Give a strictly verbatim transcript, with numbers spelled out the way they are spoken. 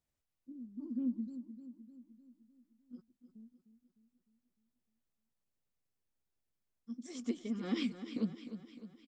ついていけない。